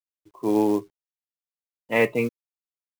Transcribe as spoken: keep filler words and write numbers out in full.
Fico é, tem